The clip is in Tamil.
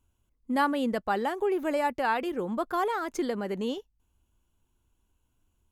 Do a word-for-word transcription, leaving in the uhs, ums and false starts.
நாம இந்த பல்லாங்குழி விளையாட்டு ஆடி ரொம்ப காலம் ஆச்சுல்ல மதனி?